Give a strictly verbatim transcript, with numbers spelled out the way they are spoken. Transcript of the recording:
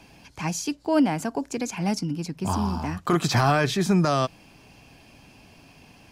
다 씻고 나서 꼭지를 잘라주는 게 좋겠습니다. 아, 그렇게 잘 씻은 다음